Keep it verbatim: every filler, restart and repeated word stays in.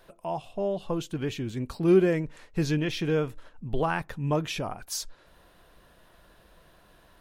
a whole host of issues, including his initiative, Black Mugshots.